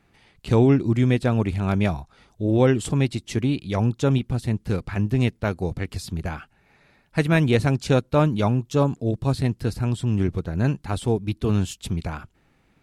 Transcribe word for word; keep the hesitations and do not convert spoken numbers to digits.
겨울 의류 매장으로 향하며 오월 소매 지출이 영 점 이 퍼센트 반등했다고 밝혔습니다. 하지만 예상치였던 영 점 오 퍼센트 상승률보다는 다소 밑도는 수치입니다.